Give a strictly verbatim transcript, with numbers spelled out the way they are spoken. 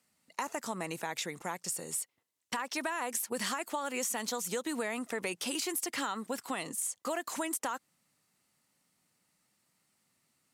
Ethical manufacturing practices. Pack your bags with high-quality essentials you'll be wearing for vacations to come with Quince. Go to quince dot com.